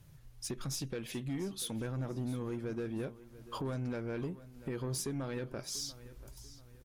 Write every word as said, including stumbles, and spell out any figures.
Ses principales figures sont Bernardino Rivadavia, Juan Lavalle et José María Paz.